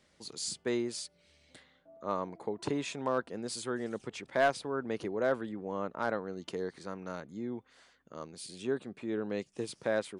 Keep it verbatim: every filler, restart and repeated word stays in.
space, um, quotation mark, and this is where you're going to put your password. Make it whatever you want. I don't really care because I'm not you. Um, this is your computer. Make this password